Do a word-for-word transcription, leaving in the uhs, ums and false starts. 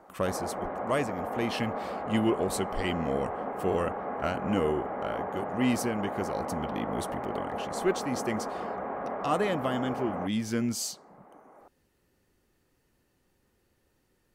crisis with rising inflation, you will also pay more for uh, no uh, good reason, because ultimately most people don't actually switch these things. Are there environmental reasons